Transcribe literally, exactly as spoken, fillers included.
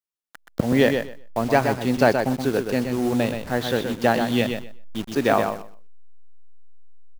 同月，皇家海军在空置的建筑物内开设一家医院，以治疗